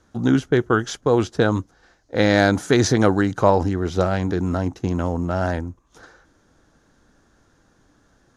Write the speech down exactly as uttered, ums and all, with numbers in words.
newspaper exposed him, and facing a recall, he resigned in nineteen oh nine.